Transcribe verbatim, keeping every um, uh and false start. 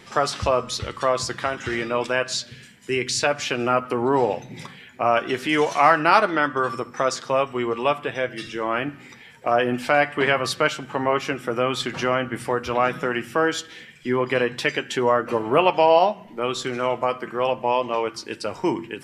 press clubs across the country, you know that's the exception, not the rule. Uh, if you are not a member of the press club, we would love to have you join. Uh, in fact, we have a special promotion for those who join before July thirty-first. You will get a ticket to our Gorilla Ball. Those who know about the Gorilla Ball know it's, it's a hoot. It's